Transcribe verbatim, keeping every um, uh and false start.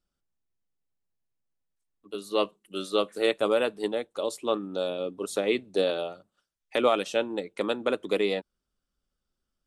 بالظبط بالظبط، هي كبلد هناك اصلا، آه، بورسعيد آه، حلو علشان كمان بلد تجاريه يعني.